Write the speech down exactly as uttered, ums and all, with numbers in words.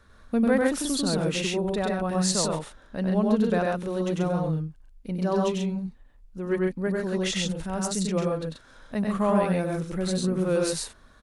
When breakfast was over, she walked out by herself and wandered about the village of Allenham, indulging the re- recollection of past enjoyment and crying over the present reverse